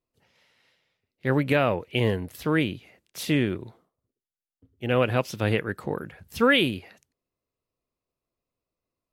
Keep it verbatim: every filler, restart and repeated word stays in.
Here we go in three, two. You know, it helps if I hit record. Three,